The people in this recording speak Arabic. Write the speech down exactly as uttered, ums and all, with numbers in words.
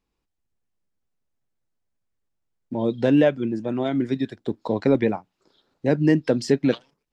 ما هو ده اللعب بالنسبه ان هو يعمل فيديو تيك توك، هو كده بيلعب. يا ابني انت مسك لك